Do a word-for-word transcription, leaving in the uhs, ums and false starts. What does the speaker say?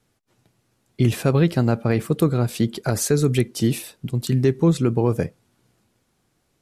Il fabrique un appareil photographique à seize objectifs dont il dépose le brevet.